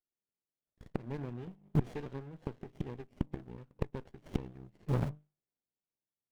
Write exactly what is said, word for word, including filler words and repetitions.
La même année, Michel Raymond s'associe à Alexis Peyer et Patricia Hughes.